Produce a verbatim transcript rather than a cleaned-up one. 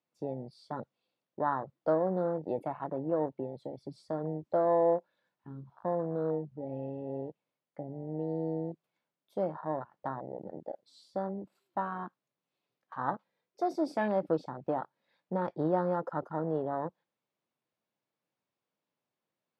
肩上。老兜呢也在它的右边，所以是升兜。然后呢，re跟咪，最后啊到我们的升发。好，这是三 F 小调，那一样要考考你咯。